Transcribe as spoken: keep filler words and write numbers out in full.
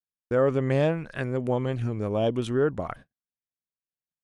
There are the man and the woman whom the lad was reared by.